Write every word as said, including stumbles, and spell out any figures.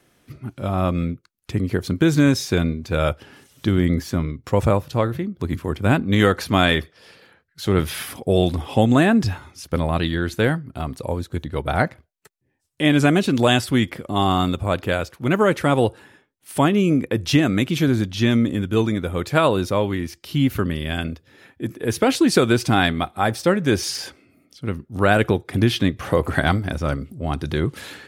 um, taking care of some business and uh, doing some profile photography. Looking forward to that. New York's my sort of old homeland. Spent a lot of years there. Um, it's always good to go back. And as I mentioned last week on the podcast, whenever I travel, finding a gym, making sure there's a gym in the building of the hotel is always key for me. And it, especially so this time, I've started this sort of radical conditioning program, as I'm wont to do,